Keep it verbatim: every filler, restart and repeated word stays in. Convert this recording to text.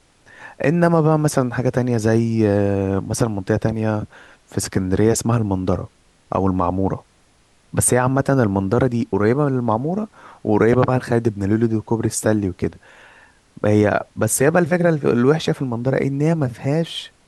انما بقى مثلا حاجة تانية زي آه، مثلا منطقة تانية في اسكندرية اسمها المنظرة او المعمورة. بس هي عامة المنظرة دي قريبة من المعمورة، وقريبة بقى لخالد بن الوليد وكوبري ستانلي وكده. هي بس هي بقى الفكرة الف- الوحشة في المنظرة إيه؟ ان هي ما فيهاش